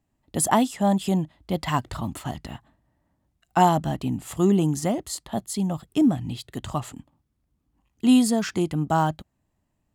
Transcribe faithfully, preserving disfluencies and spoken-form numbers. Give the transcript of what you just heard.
Das Eichhörnchen der Tagtraumfalter. Aber den Frühling selbst hat sie noch immer nicht getroffen. Lisa steht im Bad